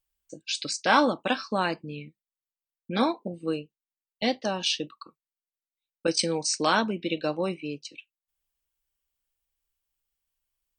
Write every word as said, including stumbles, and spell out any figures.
что стало прохладнее. Но, увы, это ошибка. Потянул слабый береговой ветер.